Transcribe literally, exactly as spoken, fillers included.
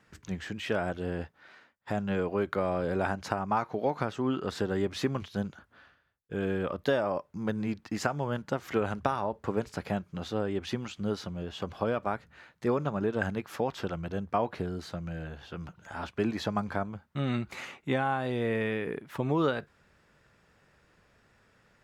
synes jeg, at øh, han øh, rykker, eller han tager Marco Rojas ud og sætter Jeppe Simonsen ind. Øh, og der, men i, i samme moment, der flytter han bare op på venstrekanten, og så Jeppe Simonsen ned som, øh, som højre bak. Det undrer mig lidt, at han ikke fortsætter med den bagkæde, som, øh, som har spillet i så mange kampe. Mm. Jeg øh, formoder, at